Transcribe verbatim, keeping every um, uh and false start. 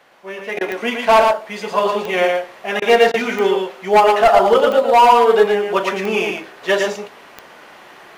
We're going to take a pre-cut piece of hosing here, and again, as usual, you want to cut a little bit longer than what you need, just in